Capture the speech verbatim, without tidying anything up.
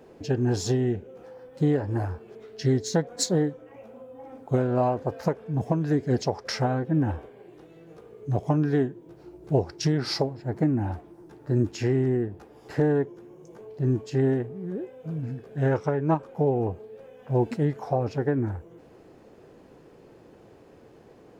Genesis tiana Jesus quella tak nohonli ke choktragna nohonli ochji shoragna dinji te dinji egainako oki khosagna